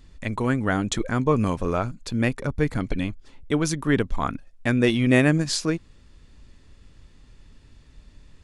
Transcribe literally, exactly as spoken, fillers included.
and going round to Ambonavola to make up a company, it was agreed upon, and they unanimously